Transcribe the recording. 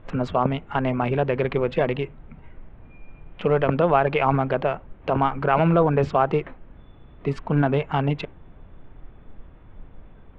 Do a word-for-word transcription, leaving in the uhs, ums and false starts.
ఉన్న స్వామి అనే మహిళ దగ్గరికి వచ్చి అడిగి చూడటంతో వారికి ఆమె గత తమ గ్రామంలో ఉండే స్వాతి తీసుకున్నదే అని